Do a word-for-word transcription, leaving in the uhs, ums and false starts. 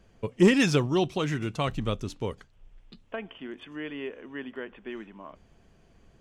It is a real pleasure to talk to you about this book. Thank you. It's really, really great to be with you, Mark.